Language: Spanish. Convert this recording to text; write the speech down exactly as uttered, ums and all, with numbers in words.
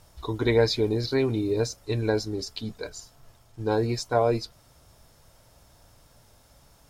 Congregaciones reunidas en las mezquitas, nadie estaba disponible.